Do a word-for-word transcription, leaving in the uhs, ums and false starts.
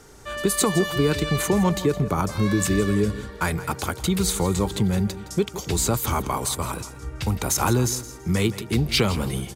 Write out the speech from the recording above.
bis zur hochwertigen vormontierten Badmöbelserie ein attraktives Vollsortiment mit großer Farbauswahl. Und das alles made in Germany.